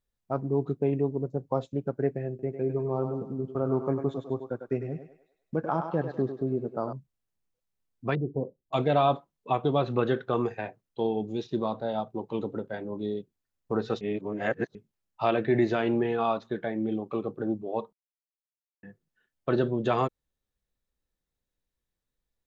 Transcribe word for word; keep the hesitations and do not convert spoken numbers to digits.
अब लोग, कई लोग मतलब कॉस्टली कपड़े पहनते हैं, कई लोग नॉर्मल थोड़ा लोकल को सपोर्ट करते हैं। बट आप क्या सोचते हो, ये बताओ। भाई देखो, अगर आप आपके पास बजट कम है तो ऑब्वियस सी बात है आप लोकल कपड़े पहनोगे, थोड़े सस्ते होंगे। हालांकि डिजाइन में आज के टाइम में लोकल कपड़े भी बहुत हैं, पर जब जहाँ